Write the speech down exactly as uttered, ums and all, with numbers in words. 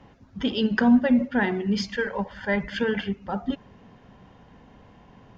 The incumbent Prime Minister of Federal Republic